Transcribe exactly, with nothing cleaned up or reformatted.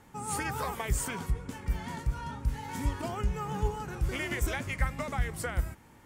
Faith of my sin. You don't know what it means. Leave it, let he can go by himself.